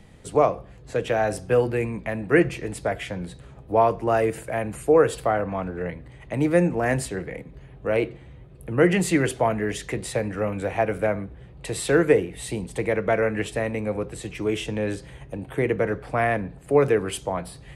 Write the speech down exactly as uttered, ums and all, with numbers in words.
as well, such as building and bridge inspections, wildlife and forest fire monitoring, and even land surveying, right? Emergency responders could send drones ahead of them to survey scenes to get a better understanding of what the situation is and create a better plan for their response.